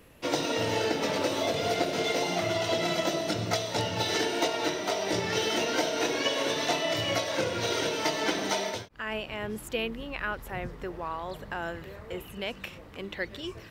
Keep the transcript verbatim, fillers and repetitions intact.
I am standing outside of the walls of Iznik in Turkey.